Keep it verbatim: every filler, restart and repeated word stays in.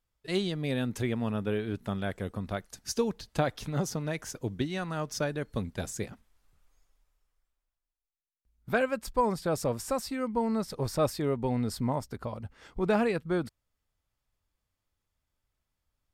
Ej mer än tre månader utan läkarkontakt. Stort tack Nasonex och beanoutsider punkt se. Värvet sponsras av S A S Eurobonus och S A S Eurobonus Mastercard. Och det här är ett bud